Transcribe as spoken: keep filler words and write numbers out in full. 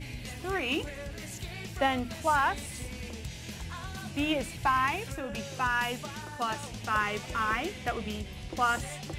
three. Then plus, b is five, so it would be five plus five i. That would be plus